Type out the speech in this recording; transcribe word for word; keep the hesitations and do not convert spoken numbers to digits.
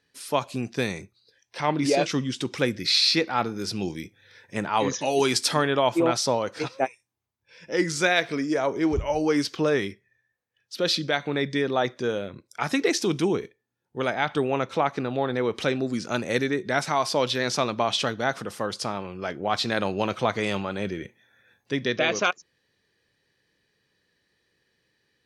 fucking thing. Comedy yep. Central used to play the shit out of this movie, and I would always turn it off when I saw it. Exactly, yeah, it would always play, especially back when they did like the. I think they still do it. Where like after one o'clock in the morning they would play movies unedited. That's how I saw Jay and Silent Bob Strike Back for the first time. I'm like watching that on one o'clock a m unedited. I think that that's would... how.